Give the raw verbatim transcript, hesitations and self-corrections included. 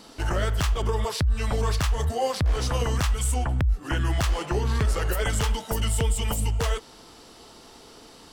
Играет добро в машине, мурашки по коже. Ночное время суд, время молодежи. За горизонт уходит солнце, наступает.